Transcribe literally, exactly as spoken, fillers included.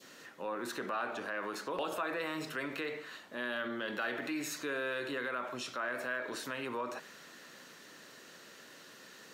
और उसके बाद जो है वो इसको बहुत फ़ायदे हैं इस ड्रिंक के। डायबिटीज़ की अगर आपको शिकायत है उसमें ये बहुत